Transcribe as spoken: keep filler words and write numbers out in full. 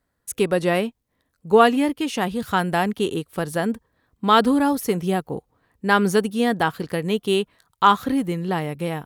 اس کے بجائے گوالیار کے شاہی خاندان کے ایک فرزند مادھوراؤ سندھیا کو نامزدگیاں داخل کرنے کے آخری دن لایا گیا ۔